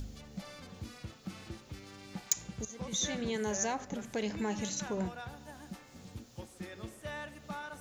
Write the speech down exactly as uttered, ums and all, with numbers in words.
Запиши меня на завтра в парикмахерскую.